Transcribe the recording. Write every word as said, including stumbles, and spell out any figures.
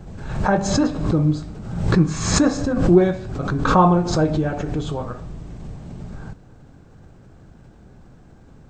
had symptoms consistent with a concomitant psychiatric disorder.